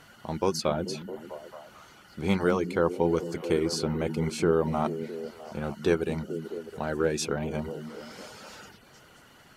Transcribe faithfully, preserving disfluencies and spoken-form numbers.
on both sides. Being really careful with the case and making sure I'm not, you know, divoting my erase or anything.